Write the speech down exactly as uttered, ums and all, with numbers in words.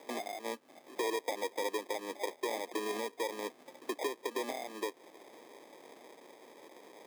umani, solo quando sarà dentro l'amministrazione, quindi mettermi su queste domande